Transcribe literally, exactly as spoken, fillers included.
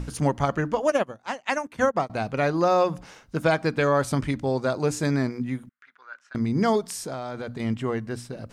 it's more popular, but whatever. I, I don't care about that. But I love the fact that there are some people that listen and you people that send me notes uh, that they enjoyed this episode.